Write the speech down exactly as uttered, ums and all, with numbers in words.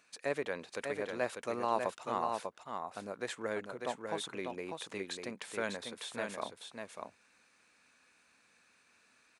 evident that we had left the lava path, and that this road could not possibly lead to the extinct furnace of Sneffels.